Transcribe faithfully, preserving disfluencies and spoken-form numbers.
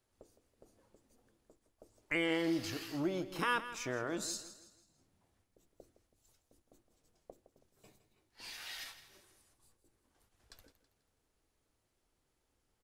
and recaptures